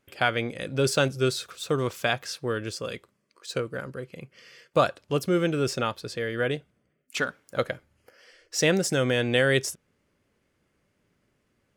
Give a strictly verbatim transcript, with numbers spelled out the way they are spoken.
having those signs, those sort of effects were just like so groundbreaking. But let's move into the synopsis here. Are you ready? Sure. Okay. Sam the Snowman narrates